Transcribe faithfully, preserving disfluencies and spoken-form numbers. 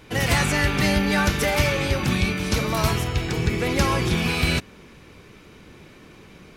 It hasn't been your day, your week, your month, or even your year.